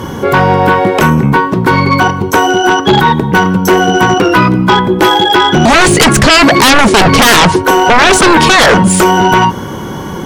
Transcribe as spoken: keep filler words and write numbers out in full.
Yes, it's called Elephant Calf. Awesome kids!